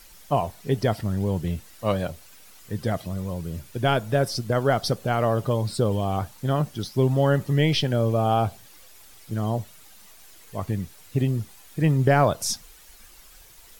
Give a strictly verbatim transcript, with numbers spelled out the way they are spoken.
Oh, it definitely will be. Oh, yeah. It definitely will be. But that that's that wraps up that article. So, uh, you know, just a little more information of, uh, you know, fucking hidden, hidden ballots.